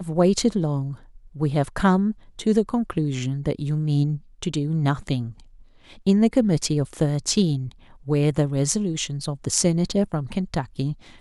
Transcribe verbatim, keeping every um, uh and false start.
have waited long, we have come to the conclusion that you mean to do nothing. In the Committee of thirteen, where the resolutions of the Senator from Kentucky